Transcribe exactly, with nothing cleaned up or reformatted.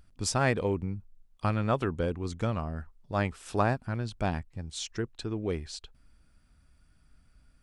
Beside Odin, on another bed, was Gunnar, lying flat on his back and stripped to the waist.